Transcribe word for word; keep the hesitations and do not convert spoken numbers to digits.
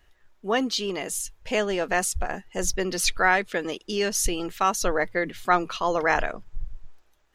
One genus, Palaeovespa, has been described from the Eocene fossil record from Colorado.